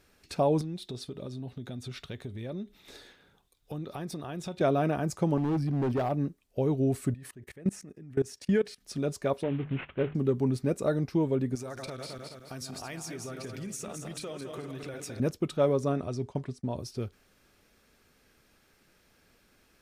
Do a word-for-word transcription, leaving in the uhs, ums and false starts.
Das wird also noch eine ganze Strecke werden. Und eins und eins hat ja alleine eins Komma null sieben Milliarden Euro für die Frequenzen investiert. Zuletzt gab es auch ein bisschen Stress mit der Bundesnetzagentur, weil die gesagt hat, eins und eins, ihr seid ja Diensteanbieter und ihr könnt nicht gleichzeitig Netzbetreiber sein, also kommt jetzt mal aus der